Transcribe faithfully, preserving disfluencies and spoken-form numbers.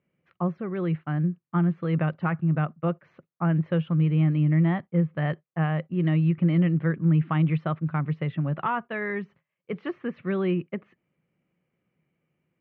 also really fun, honestly, about talking about books on social media and the internet is that, uh, you know, you can inadvertently find yourself in conversation with authors. It's just this really, it's,